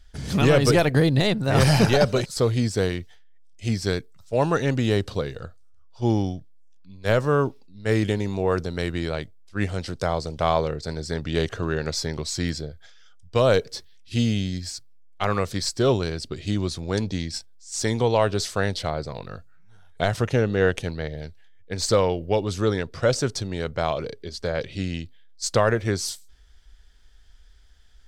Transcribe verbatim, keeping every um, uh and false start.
Well, yeah, he's but, got a great name though. Yeah, yeah, but so he's a he's a former N B A player who never made any more than maybe like three hundred thousand dollars in his N B A career in a single season. But he's, I don't know if he still is, but he was Wendy's single largest franchise owner, African-American man. And so what was really impressive to me about it is that he started his